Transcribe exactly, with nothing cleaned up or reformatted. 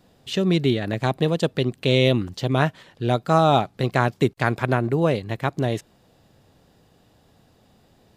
โซเชียลมีเดียนะครับไม่ว่าจะเป็นเกมใช่ไหมแล้วก็เป็นการติดการพนันด้วยนะครับใน